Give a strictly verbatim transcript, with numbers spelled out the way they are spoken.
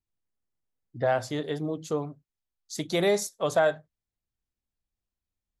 Ya, sí, es mucho. Si quieres, o sea,